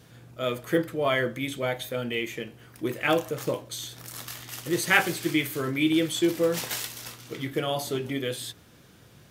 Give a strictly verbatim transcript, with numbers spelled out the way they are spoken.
of crimped wire beeswax foundation without the hooks. And this happens to be for a medium super, but you can also do this